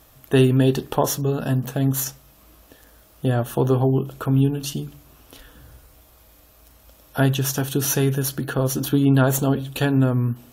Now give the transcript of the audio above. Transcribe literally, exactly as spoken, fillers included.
they made it possible, and thanks yeah, for the whole community. I just have to say this because it's really nice now you can um,